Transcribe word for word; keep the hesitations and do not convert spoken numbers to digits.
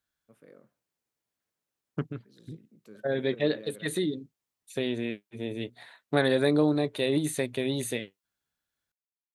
lo feo. Eso sí, entonces Eh, de que haya- preferiría Es que gratis. sí, sí, sí, sí, sí. Bueno, yo tengo una que dice, que dice.